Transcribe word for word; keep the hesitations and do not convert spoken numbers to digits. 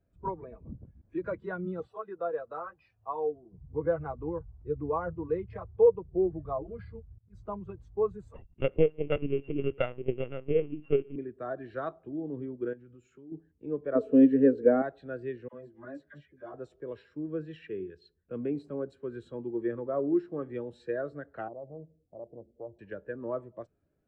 problema. Fica aqui a minha solidariedade ao governador Eduardo Leite e a todo o povo gaúcho. Estamos à disposição. Os militares já atuam no Rio Grande do Sul em operações de resgate nas regiões mais castigadas pelas chuvas e cheias. Também estão à disposição do governo gaúcho um avião Cessna Caravan para transporte de até nove passageiros.